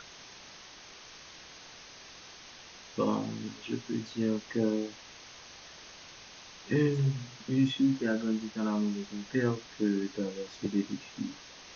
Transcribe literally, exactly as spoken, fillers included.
Bon, je peux dire que euh, je suis qui a grandi dans l'amour de son père, peut traverser des défis